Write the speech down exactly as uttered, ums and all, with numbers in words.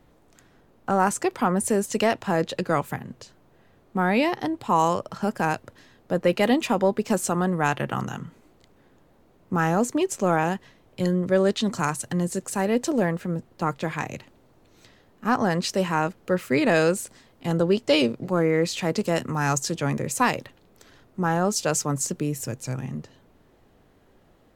Alaska promises to get Pudge a girlfriend. Maria and Paul hook up, but they get in trouble because someone ratted on them. Miles meets Laura in religion class and is excited to learn from Doctor Hyde. At lunch, they have burritos, and the weekday warriors try to get Miles to join their side. Miles just wants to be Switzerland.